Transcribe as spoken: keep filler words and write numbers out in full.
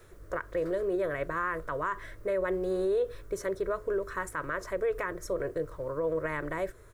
ตระเตรียมเรื่องนี้อย่างไรบ้างแต่ว่าในวันนี้ดิฉันคิดว่าคุณลูกค้าสามารถใช้บริการส่วนอื่นๆของโรงแรมได้